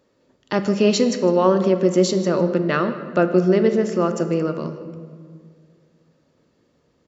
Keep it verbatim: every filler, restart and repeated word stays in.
Applications for volunteer positions are open now, but with limited slots available.